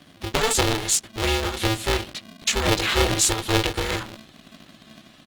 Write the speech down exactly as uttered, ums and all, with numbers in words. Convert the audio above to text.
Basilisk ran off in fright, trying to hide himself underground.